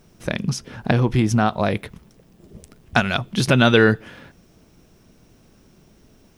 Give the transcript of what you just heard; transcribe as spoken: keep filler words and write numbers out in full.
things. I hope he's not like, I don't know, just another